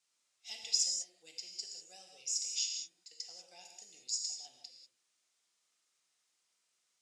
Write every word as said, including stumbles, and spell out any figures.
Henderson went into the railway station to telegraph the news to London.